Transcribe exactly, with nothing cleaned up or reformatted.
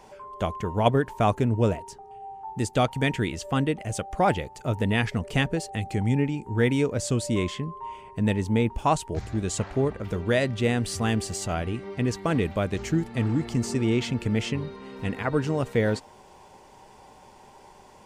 Doctor Robert Falcon Ouellette. This documentary is funded as a project of the National Campus and Community Radio Association, and that is made possible through the support of the Red Jam Slam Society and is funded by the Truth and Reconciliation Commission and Aboriginal Affairs